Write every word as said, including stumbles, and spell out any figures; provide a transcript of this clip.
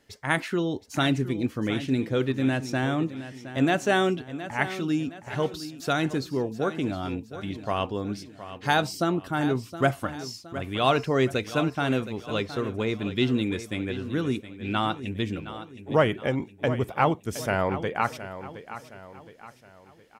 There's actual scientific information encoded in that sound, and that sound actually helps scientists who are working on these problems have some kind of reference. Like the auditory, it's like some kind of like sort of way of envisioning this thing that is really not envisionable. Right, and and without the sound, they actually